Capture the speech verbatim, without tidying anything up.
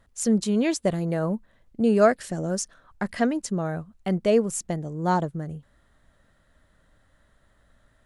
Some juniors that I know, New York fellows, are coming tomorrow, and they will spend a lot of money.